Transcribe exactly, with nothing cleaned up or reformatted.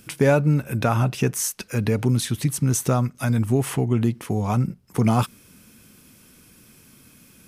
werden. Da hat jetzt der Bundesjustizminister einen Entwurf vorgelegt, woran, wonach